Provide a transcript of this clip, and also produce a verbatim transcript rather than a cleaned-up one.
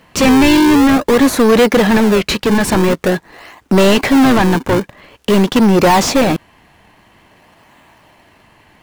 ചെന്നൈയിൽ നിന്ന് ഒരു സൂര്യഗ്രഹണം വീക്ഷിക്കുന്ന സമയത്ത് മേഘങ്ങൾ വന്നപ്പോൾ എനിക്ക് നിരാശയായി.